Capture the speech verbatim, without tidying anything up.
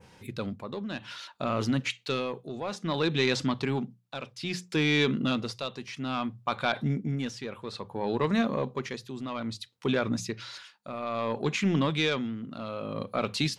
и тому подобное. Значит, у вас на лейбле, я смотрю, артисты достаточно пока не сверхвысокого уровня по части узнаваемости, популярности. Очень многие артисты